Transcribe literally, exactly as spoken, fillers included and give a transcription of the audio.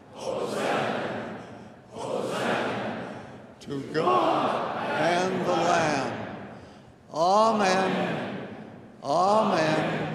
Hosanna, Hosanna, to God and the Lamb. Amen, amen.